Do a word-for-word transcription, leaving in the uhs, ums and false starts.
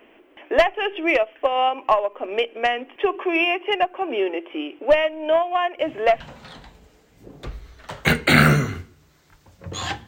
Let us reaffirm our commitment to creating a community where no one is left